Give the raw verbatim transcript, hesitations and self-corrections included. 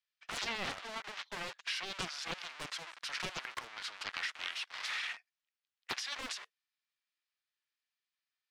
Also, schön, dass es endlich mal zu, zustande gekommen ist, unser Gespräch. Erzähl uns